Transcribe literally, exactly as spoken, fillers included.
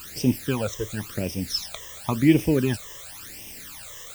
and fill us with your presence. How beautiful it is